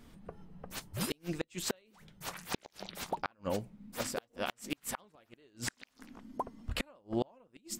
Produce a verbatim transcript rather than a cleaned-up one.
thing that you say. I don't know. It sounds like it is. Look at a lot of these